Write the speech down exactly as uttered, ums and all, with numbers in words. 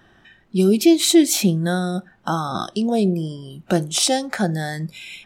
有一件事情呢，呃，因为你本身可能